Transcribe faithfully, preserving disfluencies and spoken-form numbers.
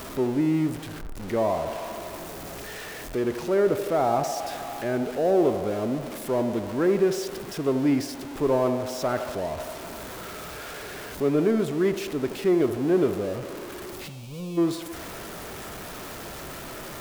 believed God. They declared a fast, and all of them, from the greatest to the least, put on sackcloth. When the news reached the king of Nineveh, he rose